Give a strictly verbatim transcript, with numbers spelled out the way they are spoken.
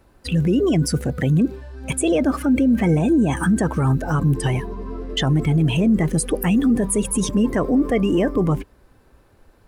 Slowenien zu verbringen, erzähl ihr doch von dem Valhalla Underground-Abenteuer. Schau mit deinem Helm, da wirst du hundertsechzig Meter unter die Erdoberfläche.